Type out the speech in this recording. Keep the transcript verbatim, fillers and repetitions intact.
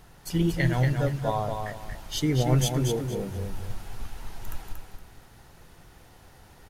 Flee around the park. She wants to go home.